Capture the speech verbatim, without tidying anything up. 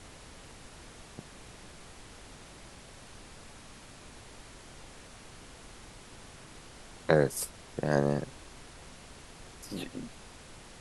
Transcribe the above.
Evet. Yani